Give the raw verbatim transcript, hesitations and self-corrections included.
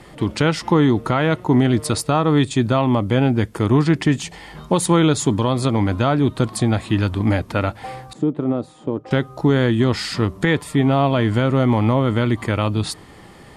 U Češkoj u kajaku Milica Starović i Dalma Benedek Ružičić osvojile su bronzanu medalju u trci na hiljadu metara. Sutra nas očekuje još pet finala i verujemo nove velike radosti.